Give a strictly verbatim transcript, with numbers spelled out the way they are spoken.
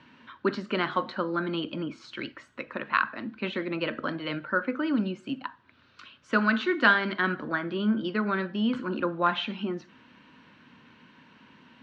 which is going to help to eliminate any streaks that could have happened because you're going to get it blended in perfectly when you see that. So once you're done um, blending either one of these, I want you to wash your hands